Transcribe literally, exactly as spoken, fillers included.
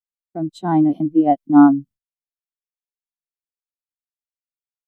from China and Vietnam.